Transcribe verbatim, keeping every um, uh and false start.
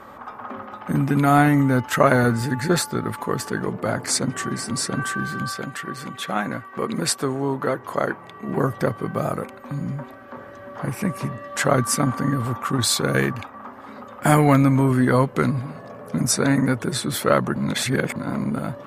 in denying that triads existed. Of course, they go back centuries and centuries and centuries in China. But Mister Wu got quite worked up about it. And I think he tried something of a crusade uh, when the movie opened, and saying that this was fabrication. And uh,